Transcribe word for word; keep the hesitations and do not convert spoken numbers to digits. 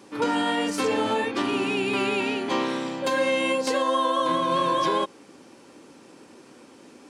Christ our King, rejoice.